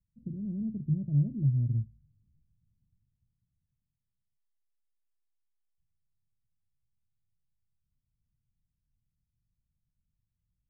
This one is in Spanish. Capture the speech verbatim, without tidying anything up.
Sería una buena oportunidad para verlas, la verdad.